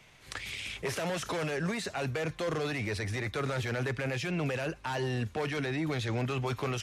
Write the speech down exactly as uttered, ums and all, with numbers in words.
Estamos con Luis Alberto Rodríguez, exdirector nacional de planeación, numeral al pollo le digo. En segundos voy con los